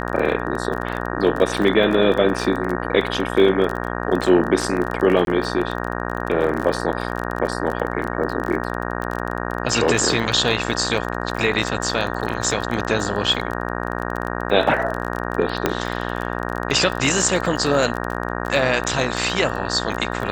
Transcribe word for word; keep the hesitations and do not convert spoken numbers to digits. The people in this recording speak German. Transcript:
Verhältnisse. So, was ich mir gerne reinziehe, sind Actionfilme und so ein bisschen Thriller-mäßig, ähm, was noch, was noch auf jeden Fall so geht. Also deswegen wahrscheinlich würdest du dir auch Gladiator zwei angucken, ist ja auch mit Denzel Washington. Ja, das stimmt. Ich glaube, dieses Jahr kommt sogar äh, Teil vier raus von Equalizer.